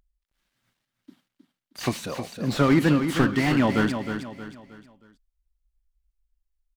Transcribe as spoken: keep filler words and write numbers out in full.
fulfill. And so even for Daniel, there's